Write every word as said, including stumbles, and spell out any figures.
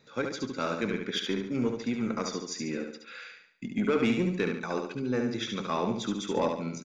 heutzutage mit bestimmten Motiven assoziiert, die überwiegend dem alpenländischen Raum zuzuordnen